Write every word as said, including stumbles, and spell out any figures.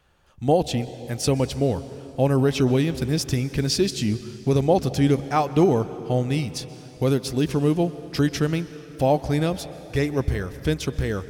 mulching, and so much more. Owner Richard Williams and his team can assist you with a multitude of outdoor home needs. Whether it's leaf removal, tree trimming, fall cleanups, gate repair, fence repair,